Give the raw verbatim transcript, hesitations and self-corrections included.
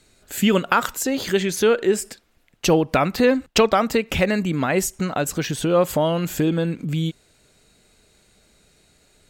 vierundachtzig, Regisseur ist Joe Dante. Joe Dante kennen die meisten als Regisseur von Filmen wie